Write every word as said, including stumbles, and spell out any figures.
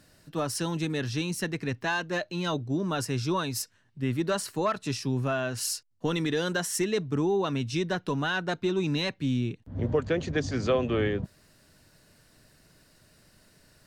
Situação de emergência decretada em algumas regiões devido às fortes chuvas. Rony Miranda celebrou a medida tomada pelo INEP. Importante decisão do